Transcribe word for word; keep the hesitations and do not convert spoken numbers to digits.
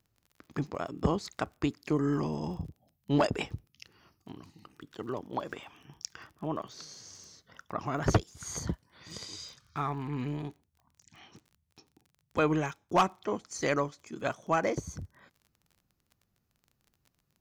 temporada dos, capítulo nueve. Vámonos, capítulo nueve. Vámonos con la jornada seis. Um, Puebla cuatro cero Ciudad Juárez.